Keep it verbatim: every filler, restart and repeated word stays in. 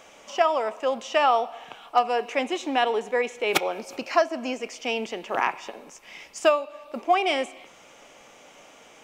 shell or a filled shell of a transition metal is very stable, and it's because of these exchange interactions. So the point is,